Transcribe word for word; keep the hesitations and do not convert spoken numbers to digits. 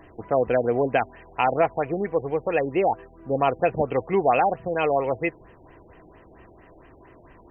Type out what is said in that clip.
Gustavo traer de vuelta a Rafa Yumi, por supuesto la idea de marcharse a otro club, al Arsenal o algo así,